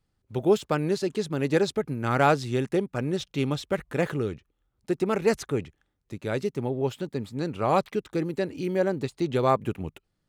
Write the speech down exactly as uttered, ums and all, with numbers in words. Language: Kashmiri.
بہٕ گوس پنٛنس أکس منیجرس پیٹھ ناراض ییٚلہ تٔمۍ پنٛنس ٹیمس پیٹھ کرٛیکھ لٲج تہٕ تمن ریژھٕ کٔڈۍ تکیاز تمو اوس نہٕ تٔمۍ سٕنٛدین راتھ کیُت کٔرۍ مٕتین ای میلن دستی جواب دیتمت۔